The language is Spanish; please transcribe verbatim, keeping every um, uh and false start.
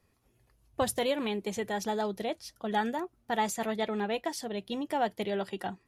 Posteriormente se traslada a Utrecht, Holanda, para desarrollar una beca sobre química bacteriológica.